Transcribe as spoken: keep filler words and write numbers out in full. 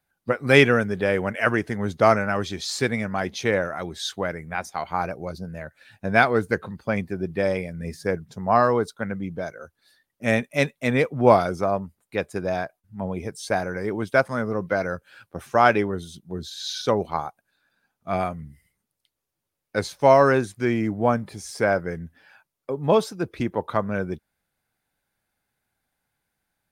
But later in the day, when everything was done and I was just sitting in my chair, I was sweating. That's how hot it was in there. And that was the complaint of the day. And they said, tomorrow it's going to be better. And and and it was. I'll get to that when we hit Saturday. It was definitely a little better. But Friday was was so hot. Um, as far as the one to seven, most of the people coming to the